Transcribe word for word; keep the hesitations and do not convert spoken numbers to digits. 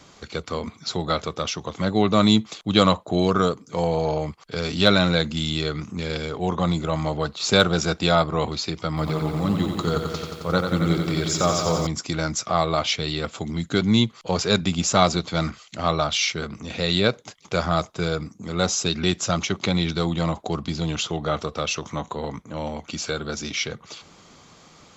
ezeket a szolgáltatásokat megoldani. Ugyanakkor a jelenlegi organigramma vagy szervezeti ábra, hogy szépen magyarul mondjuk, a repülőtér száz harminckilenc álláshelyjel fog működni, az eddigi száz ötven állás helyett, tehát lesz egy létszámcsökkenés, de ugyanakkor bizonyos szolgáltatásoknak a, a kiszervezése.